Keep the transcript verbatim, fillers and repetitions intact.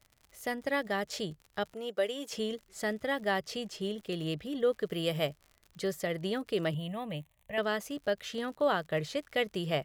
संतरागाछी अपनी बड़ी झील संतरागाछी झील के लिए भी लोकप्रिय है, जो सर्दियों के महीनों में प्रवासी पक्षियों को आकर्षित करती है।